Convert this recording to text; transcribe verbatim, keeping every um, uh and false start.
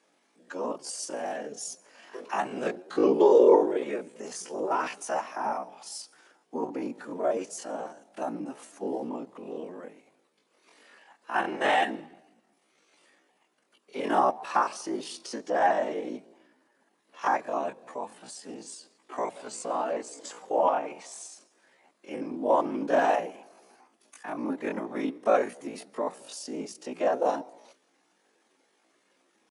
God says, and the glory of this latter house will be greater than the former glory. And then, in our passage today, Haggai prophesies, prophesies twice in one day. And we're going to read both these prophecies together.